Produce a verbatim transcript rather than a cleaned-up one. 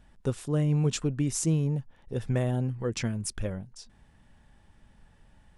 the flame which would be seen if man were transparent.